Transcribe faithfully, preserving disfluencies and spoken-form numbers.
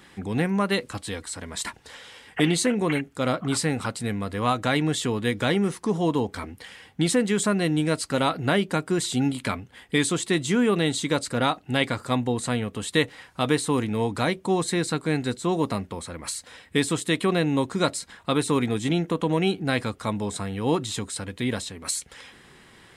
ごねんまで活躍されました。にせんごねんからにせんはちねんまでは外務省で外務副報道官、にせんじゅうさんねんにがつから内閣審議官、そしてじゅうよねんしがつから内閣官房参与として安倍総理の外交政策演説をご担当されます。そして去年のくがつ、安倍総理の辞任とともに内閣官房参与を辞職されていらっしゃいます。